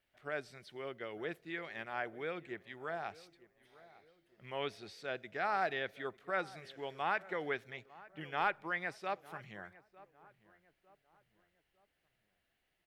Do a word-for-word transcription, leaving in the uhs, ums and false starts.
presence will go with you, and I will give you rest. Moses said to God, if your presence will not go with me, do not bring us up from here.